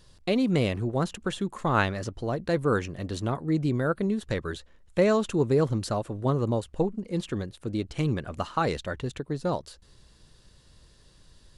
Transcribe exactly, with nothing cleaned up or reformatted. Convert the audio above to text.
Any man who wants to pursue crime as a polite diversion and does not read the American newspapers fails to avail himself of one of the most potent instruments for the attainment of the highest artistic results.